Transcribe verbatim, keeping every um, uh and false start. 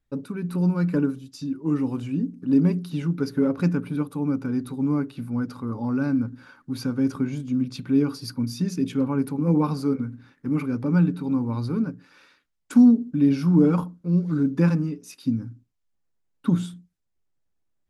Tous les tournois Call of Duty aujourd'hui, les mecs qui jouent, parce que après, tu as plusieurs tournois. Tu as les tournois qui vont être euh, en LAN, où ça va être juste du multiplayer six contre six, et tu vas avoir les tournois Warzone. Et moi, je regarde pas mal les tournois Warzone. Tous les joueurs ont le dernier skin. Tous.